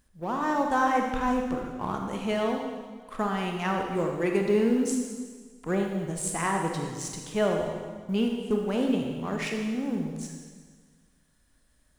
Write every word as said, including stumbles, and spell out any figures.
Wild-eyed piper on the hill, crying out your rigadoons, bring the savages to kill 'neath the waning Martian moons.